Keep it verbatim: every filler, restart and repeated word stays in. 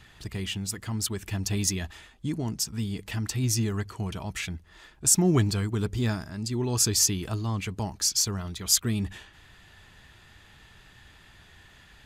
applications that comes with Camtasia, you want the Camtasia Recorder option. A small window will appear and you will also see a larger box surround your screen.